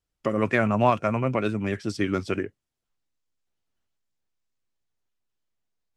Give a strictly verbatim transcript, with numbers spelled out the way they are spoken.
Pero lo que ganamos acá no me parece muy accesible, en serio.